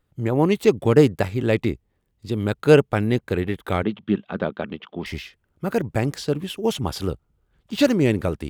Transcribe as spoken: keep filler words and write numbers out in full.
مےٚ ووٚنُے ژےٚ گۄڑے دہہِ لٹہِ زِ مےٚ کٔر پننہِ کریڈٹ کارڈٕچ بل ادا کرنٕچ کوٗشش مگر بینک سروسہِ اوس مسلہٕ۔ یہ چھنہٕ میٲنۍ غلطی!